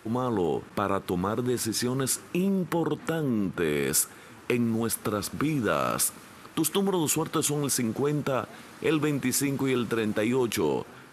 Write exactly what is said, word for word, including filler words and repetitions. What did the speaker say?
malo para tomar decisiones importantes en nuestras vidas. Tus números de suerte son el cincuenta, el veinticinco y el treinta y ocho.